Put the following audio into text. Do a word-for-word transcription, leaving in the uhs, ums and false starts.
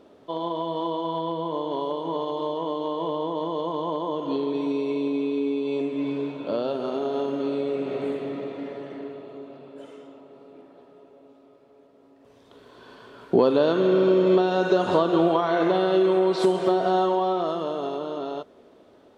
ولما دخلوا على يوسف آوى